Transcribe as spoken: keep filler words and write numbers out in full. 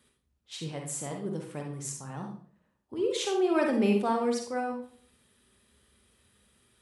she had said with a friendly smile. "Will you show me where the Mayflowers grow?"